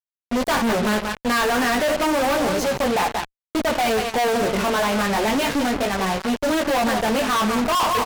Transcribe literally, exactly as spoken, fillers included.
รู้จักหนูมานานแล้วนะเต้ต้องรู้ว่าหนูไม่ใช่คนแบบที่จะไปโกงหรือทำอะไรมันนะและเนี่ยคือมันเป็นอะไรคือเมื่อตัวมันจะไม่ทำมันก็